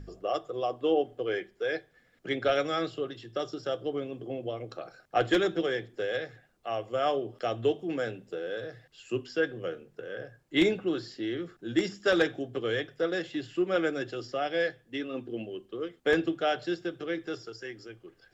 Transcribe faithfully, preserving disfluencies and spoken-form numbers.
dat la două proiecte prin care noi am solicitat să se aprobe în drumul bancar. Acele proiecte aveau ca documente subsecvente, inclusiv listele cu proiectele și sumele necesare din împrumuturi pentru ca aceste proiecte să se execute.